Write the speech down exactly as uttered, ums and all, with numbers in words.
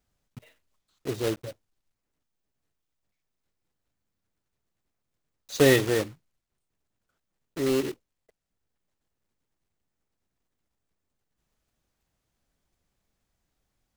Sí, sí, sí. Sí, sí. Y,